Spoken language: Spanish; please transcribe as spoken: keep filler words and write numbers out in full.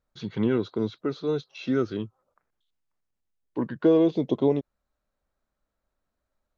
Los ingenieros, conocí personas chidas ahí, porque cada vez me tocaba un...